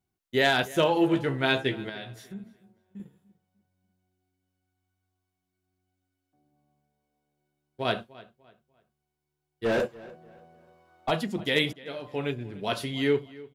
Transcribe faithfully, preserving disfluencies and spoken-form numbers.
Yeah, yeah so over dramatic, man. What? Yeah. Aren't you forgetting the opponent is watching you?